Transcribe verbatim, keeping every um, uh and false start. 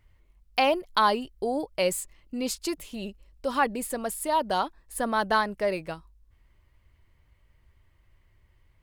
N I O S ਨਿਸ਼ਚਿਤ ਹੀ ਤੁਹਾਡੀ ਸਮੱਸਿਆ ਦਾ ਸਮਾਧਾਨ ਕਰੇਗਾ।